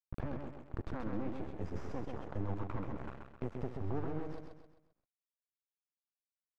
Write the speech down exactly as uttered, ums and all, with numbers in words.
Determination is essential in overcoming. If this willingness